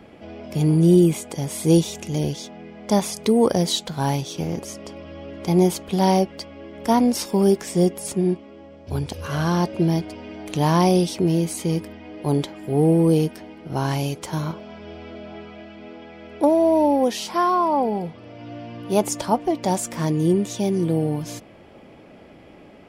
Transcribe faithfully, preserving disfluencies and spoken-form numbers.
Genießt es sichtlich, dass du es streichelst, denn es bleibt ganz ruhig sitzen und atmet gleichmäßig und ruhig weiter. Oh, schau! Jetzt hoppelt das Kaninchen los.